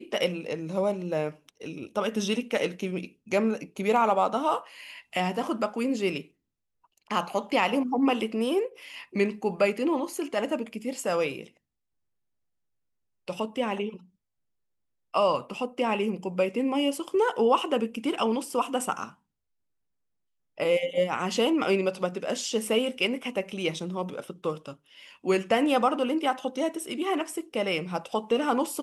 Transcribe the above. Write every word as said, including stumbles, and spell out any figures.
الت ال اللي هو ال ال طبقة الجيلي الك الكب الجم الكبيرة على بعضها، آآ هتاخد باكوين جيلي، هتحطّي عليهم هُم الاتنين من كوبايتين ونُص لتلاتة بالكتير سوايل. تحطّي عليهم آه، تحطّي عليهم كوبايتين مَيّة سخنة وواحدة بالكتير أو نُص واحدة ساقعة. آآ عشان ما يعني ما ت ما تبقاش سايل كإنِّك هتاكليه عشان هو بيبقى في التورتة. والتانية برضه اللي أنتِ هتحطّيها تسقي بيها نفس الكلام، هتحطّي لها نُص